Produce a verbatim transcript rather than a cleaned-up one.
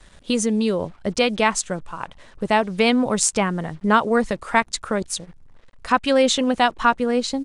He's a mule, a dead gastropod, without vim or stamina, not worth a cracked kreutzer. Copulation without population?